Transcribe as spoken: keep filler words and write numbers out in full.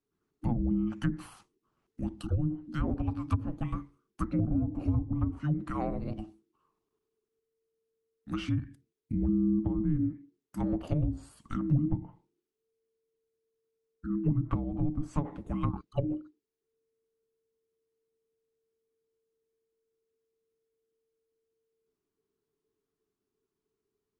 والكتف والتروي، دي عضلات الذبح كلها تتمرنوا تاخدها كلها في يوم كده على بعضها، ماشي. وبعدين لما تخلص البول بقى، البول انت عضلات السحب كلها بتطول.